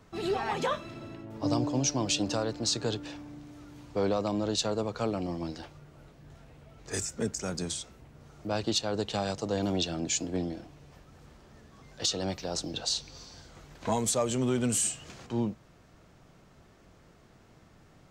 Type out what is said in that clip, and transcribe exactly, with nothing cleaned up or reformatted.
Biliyor ama ya. Adam konuşmamış, intihar etmesi garip. Böyle adamlara içeride bakarlar normalde. Tehdit mi ettiler diyorsun? Belki içerideki hayata dayanamayacağını düşündü, bilmiyorum. Eşelemek lazım biraz. Mahmut savcımı duydunuz. Bu